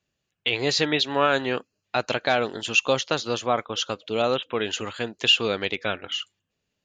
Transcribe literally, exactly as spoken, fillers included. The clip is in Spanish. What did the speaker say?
En ese mismo año, atracaron en sus costas dos barcos capturados por insurgentes sudamericanos.